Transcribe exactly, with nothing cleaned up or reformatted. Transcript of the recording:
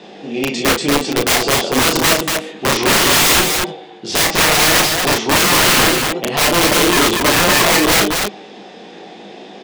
You need to go tune into the vessels. Elizabeth was royal. Zacharias was royal. And how many babies was royal?